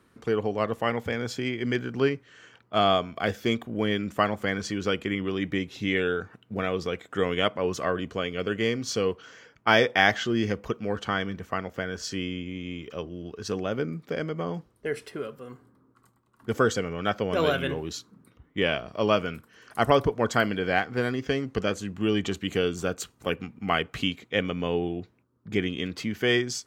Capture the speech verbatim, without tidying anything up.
played a whole lot of Final Fantasy, admittedly. Um, I think when Final Fantasy was like getting really big here, when I was like growing up, I was already playing other games. So I actually have put more time into Final Fantasy. Is eleven the M M O? There's two of them. The first M M O, not the one eleven. That you always. Yeah, eleven. I probably put more time into that than anything, but that's really just because that's like my peak M M O getting into phase.